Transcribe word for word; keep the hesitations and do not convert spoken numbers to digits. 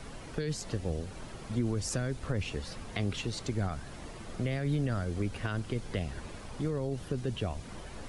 First of all, you were so precious, anxious to go. Now you know we can't get down. You're all for the job.